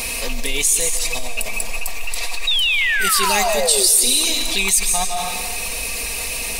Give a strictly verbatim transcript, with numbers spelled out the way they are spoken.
A basic home. If you like what you see, please comment.